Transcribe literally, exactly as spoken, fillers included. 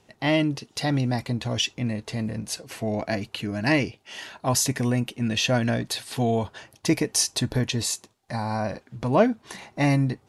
and Tammy McIntosh in attendance for a Q and A. I'll stick a link in the show notes for tickets to purchase uh, below, and